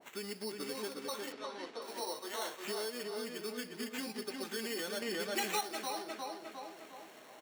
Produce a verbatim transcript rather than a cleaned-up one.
Что не будет, человек выйдет, вот эти девчонки-то пожалей, она, она, она.